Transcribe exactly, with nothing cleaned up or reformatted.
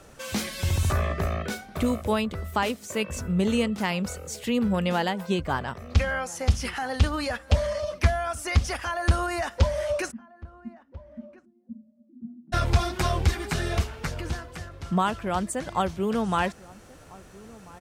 Two point five six million times stream होने वाला ये गाना। मार्क रॉन्सन और ब्रूनो मार्स